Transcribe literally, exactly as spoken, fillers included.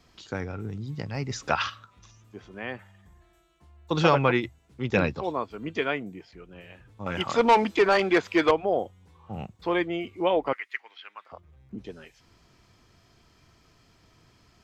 機会があるのにいいんじゃないですか。ですね。今年はあんまり見てないと。そうなんですよ。見てないんですよね。はいはい、いつも見てないんですけども、うん、それに輪をかけて今年はまだ見てないです。